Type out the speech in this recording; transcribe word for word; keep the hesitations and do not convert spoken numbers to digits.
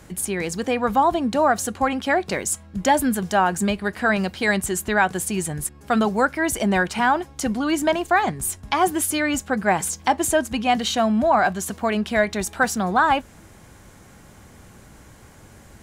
series with a revolving door of supporting characters. Dozens of dogs make recurring appearances throughout the seasons, from the workers in their town to Bluey's many friends. As the series progressed, episodes began to show more of the supporting characters' personal lives